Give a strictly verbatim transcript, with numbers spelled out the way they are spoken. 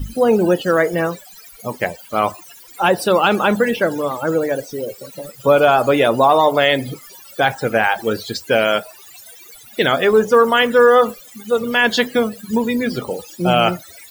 playing The Witcher right now. Okay, well, I so I'm I'm pretty sure I'm wrong. I really got to see it. Okay. But uh, but yeah, La La Land. Back to that was just uh, you know, it was a reminder of the magic of movie musicals. Mm-hmm. Uh,